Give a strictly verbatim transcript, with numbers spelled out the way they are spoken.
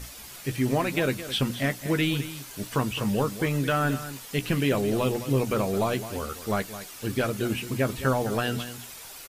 If you want to get a, some equity from some work being done, it can be a little, little bit of light work. Like we've got to do, we got to tear all the lens